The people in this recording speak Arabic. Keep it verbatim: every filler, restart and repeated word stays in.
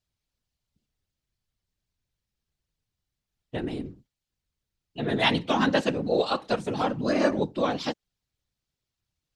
تمام. تمام، يعني بتوع هندسة بيبقوا أكتر في الhardware وبتوع الحاسب